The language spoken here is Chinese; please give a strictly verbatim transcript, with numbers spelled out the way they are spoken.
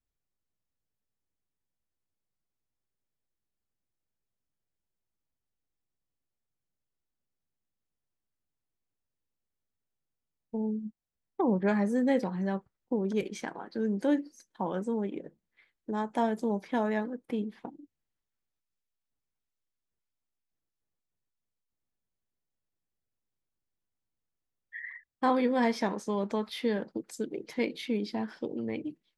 嗯，那我觉得还是那种还是要过夜一下吧，就是你都跑了这么远，然后到了这么漂亮的地方。然后我原本还想说，都去了胡志明，可以去一下河内。